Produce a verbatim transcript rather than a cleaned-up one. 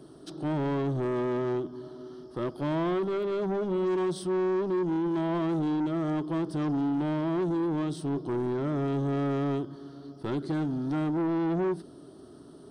فقال لهم رسول الله ناقة الله وسقياها فكذبوه